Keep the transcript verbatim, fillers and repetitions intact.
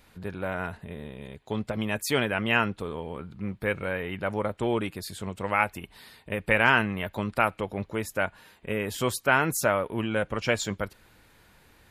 della eh, contaminazione d'amianto per i lavoratori che si sono trovati eh, per anni a contatto con questa eh, sostanza. Il processo in particolare